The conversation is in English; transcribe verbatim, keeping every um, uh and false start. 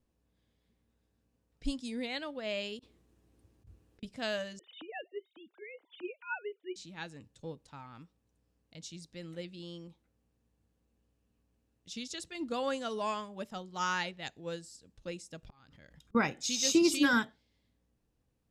Pinky ran away because she has a secret. She obviously she hasn't told Tom, and she's been living. She's just been going along with a lie that was placed upon her. Right. She just, she's she, not.